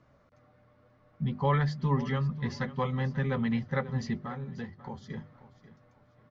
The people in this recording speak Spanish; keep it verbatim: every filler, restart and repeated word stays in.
Nicola Sturgeon es actualmente la ministra principal de Escocia.